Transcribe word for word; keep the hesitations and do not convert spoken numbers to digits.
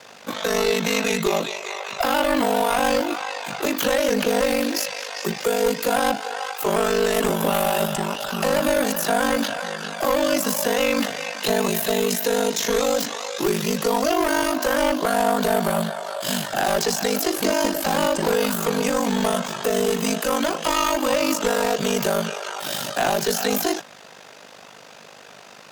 Baby, we go. I don't know why we playing games. We break up for a little while. Every time, always the same. Can we face the truth? We keep going round and round and round. I just need to get away from you, my baby. Gonna always let me down. I just need to